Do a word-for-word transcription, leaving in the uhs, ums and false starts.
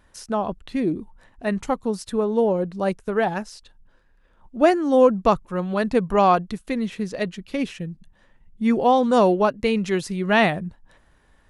snob too, and truckles to a lord like the rest. When Lord Buckram went abroad to finish his education, you all know what dangers he ran.